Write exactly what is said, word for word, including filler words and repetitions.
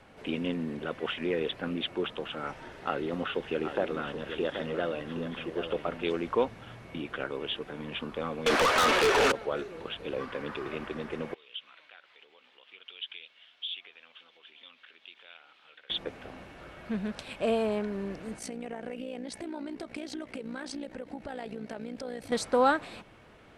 tienen la posibilidad y están dispuestos a, a digamos, socializar la energía generada en un supuesto parque eólico, y claro, eso también es un tema muy importante, con lo cual pues el ayuntamiento evidentemente no puede desmarcar, pero bueno, lo cierto es que sí que tenemos una posición crítica al respecto. Uh-huh. eh, señora Arregui, en este momento, ¿qué es lo que más le preocupa al ayuntamiento de Zestoa